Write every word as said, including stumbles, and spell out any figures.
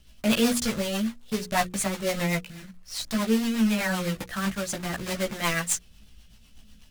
And instantly, he was back beside the American, studying narrowly the contours of that livid mask.